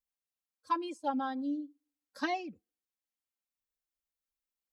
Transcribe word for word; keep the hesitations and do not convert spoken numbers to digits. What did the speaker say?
神様に帰る。